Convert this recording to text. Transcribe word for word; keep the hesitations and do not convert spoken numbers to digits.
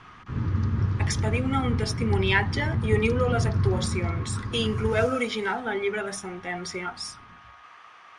Expediu-ne un testimoniatge i uniu-lo a les actuacions, i incloeu l'original en el llibre de sentències.